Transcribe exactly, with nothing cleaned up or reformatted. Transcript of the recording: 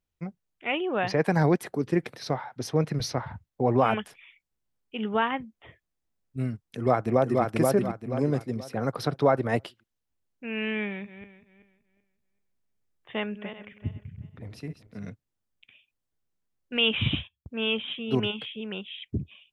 ايوه. وساعتها انا هوتك وقلت لك انت صح، بس هو انت مش صح، هو الوعد. ما- الوعد. امم الوعد الوعد بيتكسر من غير ما يتلمس، يعني انا كسرت وعدي معاكي. امم فهمتك. فهمتي؟ مم. ماشي ماشي دورك. ماشي ماشي.